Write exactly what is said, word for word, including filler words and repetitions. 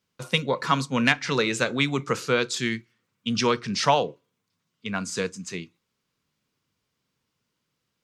I think what comes more naturally is that we would prefer to enjoy control in uncertainty.